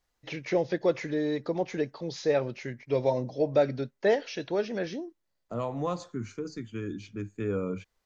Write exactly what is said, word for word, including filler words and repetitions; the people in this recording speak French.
Tu, tu en fais quoi? Tu les, comment tu les conserves? Tu, tu dois avoir un gros bac de terre chez toi, j'imagine? Alors moi, ce que je fais, c'est que je les, je les fais, euh,